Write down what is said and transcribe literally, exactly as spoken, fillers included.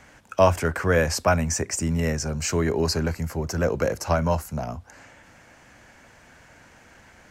after a career spanning sixteen years, I'm sure you're also looking forward to a little bit of time off now.